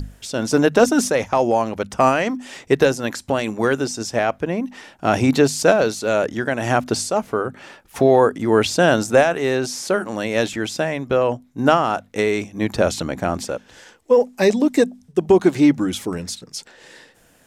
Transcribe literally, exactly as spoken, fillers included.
And it doesn't say how long of a time. It doesn't explain where this is happening. Uh, he just says uh, you're going to have to suffer for your sins. That is certainly, as you're saying, Bill, not a New Testament concept. Well, I look at the book of Hebrews, for instance.